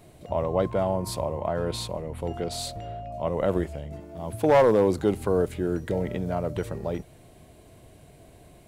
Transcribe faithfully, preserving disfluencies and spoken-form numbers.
Auto white balance, auto iris, auto focus, auto everything. Uh, full auto though is good for if you're going in and out of different light